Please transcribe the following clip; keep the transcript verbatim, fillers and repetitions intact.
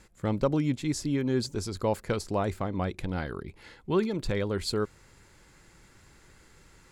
From W G C U News, this is Gulf Coast Life. I'm Mike Canary. William Taylor served